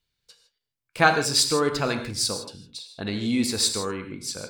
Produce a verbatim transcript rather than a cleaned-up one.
Kat is a storytelling consultant and a user story researcher.